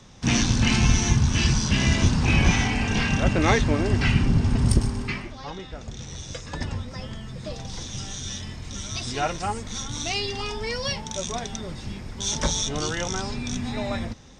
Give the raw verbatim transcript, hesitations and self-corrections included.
That's a nice one, isn't it? Tommy got it. You got him, Tommy? Man, you want to reel it? That's right. You want to reel, Melon? You don't like it.